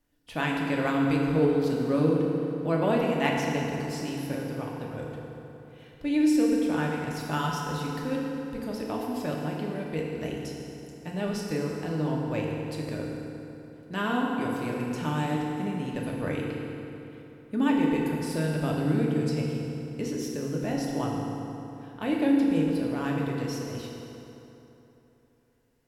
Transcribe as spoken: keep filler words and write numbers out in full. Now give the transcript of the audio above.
trying to get around big holes in the road or avoiding an accident you could see further up the road. But you would still be driving as fast as you could because it often felt like you were a bit late and there was still a long way to go. Now you're feeling tired and in need of a break. You might be a bit concerned about the route you're taking. Is it still the best one? Are you going to be able to arrive at your destination?